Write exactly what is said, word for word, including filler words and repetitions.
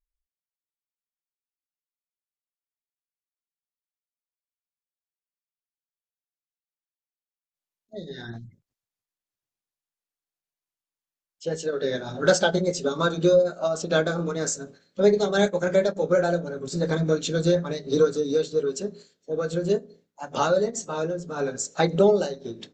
এই, হ্যাঁ, চেঁচিয়ে উঠে গেলাম, ওটা স্টার্টিং এ ছিল আমার, যদিও আহ, সেই ডায়লগটা এখন মনে আসছে না। তবে কিন্তু আমার ওখানকার একটা পপুলার ডায়লগ মনে পড়ছে, যেখানে বলছিল যে মানে হিরো যে ইয়শ যে রয়েছে, ও বলছিল যে violence violence violence, I don't like it.